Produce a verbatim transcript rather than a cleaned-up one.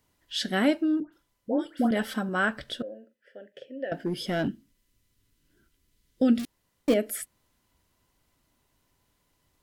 Schreiben und von der Vermarktung von Kinderbüchern. Und jetzt